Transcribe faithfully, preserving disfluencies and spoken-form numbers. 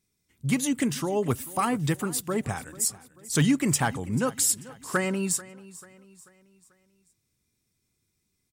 gives you control with five different spray patterns, so you can tackle nooks, crannies,